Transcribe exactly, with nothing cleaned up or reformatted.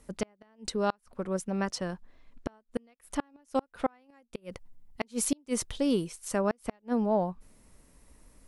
I dared then to ask what was the matter, but the next time I saw her crying I did, and she seemed displeased, so I said no more.